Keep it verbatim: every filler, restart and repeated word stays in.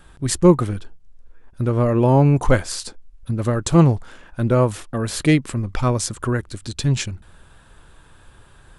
We spoke of it, and of our long quest, and of our tunnel, and of our escape from the Palace of Corrective Detention.